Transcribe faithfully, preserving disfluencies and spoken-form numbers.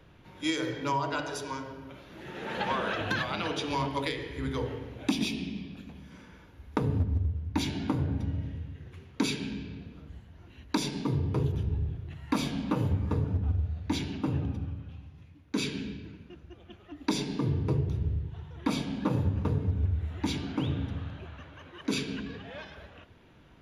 Yeah, no, I got this one. All right, no, I know what you want. Okay, here we go.